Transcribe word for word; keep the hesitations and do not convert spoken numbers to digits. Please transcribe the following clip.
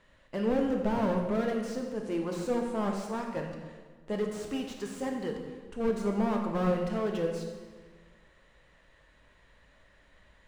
And when the bow of burning sympathy was so far slackened that its speech descended towards the mark of our intelligence,